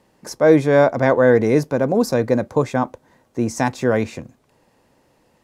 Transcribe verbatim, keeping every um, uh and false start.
exposure about where it is, but I'm also going to push up the saturation.